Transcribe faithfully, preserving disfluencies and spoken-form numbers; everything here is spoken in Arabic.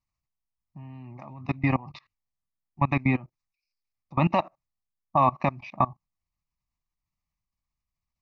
امم لا، مدة كبيرة برضه. مدة كبيرة. طب انت. اه كمل اه.